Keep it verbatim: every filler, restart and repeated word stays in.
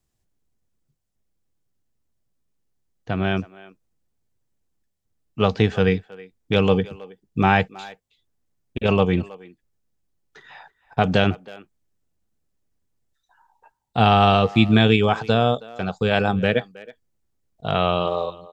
تمام. لطيفة دي. يلا بينا. معاك. يلا بينا. هبدأ أنا. آه في دماغي واحدة، كان أخويا قالها امبارح. آه